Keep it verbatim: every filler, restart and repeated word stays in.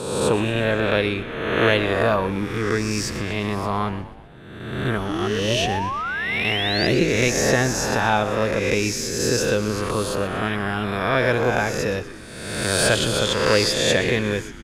So we get everybody ready to go. You bring these companions on, you know, on the mission. And I think it makes sense to have like a base system as opposed to like running around and like, oh, I gotta go back to you know, such and such a place to check in with